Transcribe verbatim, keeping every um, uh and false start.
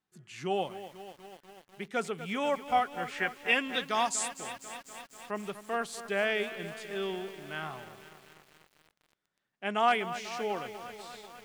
joy because of your partnership in the gospel from the first day until now. And I am sure of this,